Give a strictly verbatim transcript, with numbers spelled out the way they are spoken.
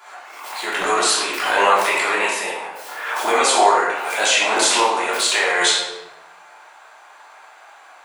You're to go to sleep and not think of anything, Wemyss ordered as she went slowly upstairs.